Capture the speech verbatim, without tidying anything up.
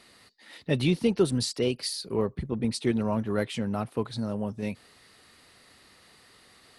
Now, do you think those mistakes or people being steered in the wrong direction or not focusing on that one thing